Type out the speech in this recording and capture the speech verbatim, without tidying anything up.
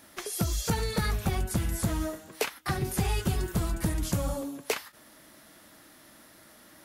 So from my head to toe, I'm taking full control.